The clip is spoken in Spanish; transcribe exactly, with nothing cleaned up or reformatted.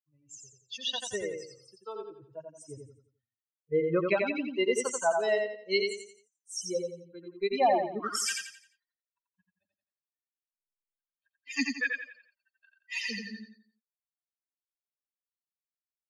Me dice, yo ya sé eso, sé todo lo que me estás diciendo. Eh, lo que a mí me interesa saber es si en peluquería hay luz.